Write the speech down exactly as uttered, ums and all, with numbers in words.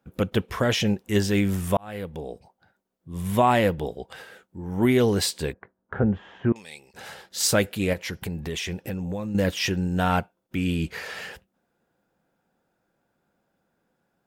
but depression is a viable, viable, realistic, consuming psychiatric condition, and one that should not be